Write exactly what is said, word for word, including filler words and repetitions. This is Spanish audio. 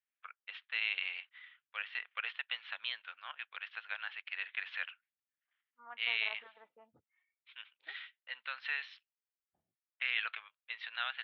este, por ese por este pensamiento, ¿no? Y por estas ganas de querer crecer. Muchas Eh, gracias, Graciela. Sí, entonces, eh, lo que mencionabas